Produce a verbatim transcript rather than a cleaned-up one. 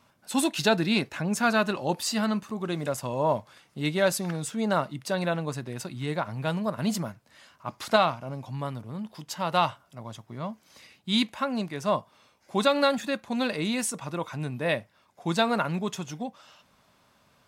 소속 기자들이 당사자들 없이 하는 프로그램이라서 얘기할 수 있는 수위나 입장이라는 것에 대해서 이해가 안 가는 건 아니지만 아프다라는 것만으로는 구차하다라고 하셨고요. 이팡님께서 고장난 휴대폰을 에이에스 받으러 갔는데 고장은 안 고쳐주고